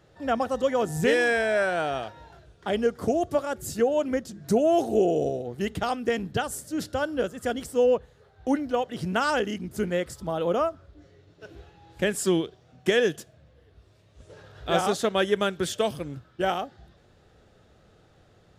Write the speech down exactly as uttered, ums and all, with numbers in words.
Da macht das durchaus Sinn. Yeah. Eine Kooperation mit Doro. Wie kam denn das zustande? Das ist ja nicht so unglaublich naheliegend zunächst mal, oder? Kennst du Geld? Ja. Hast du schon mal jemanden bestochen? Ja.